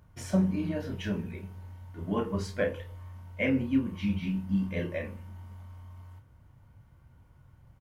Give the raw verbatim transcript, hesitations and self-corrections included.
In some areas of Germany, the word was spelled M U G G E L N.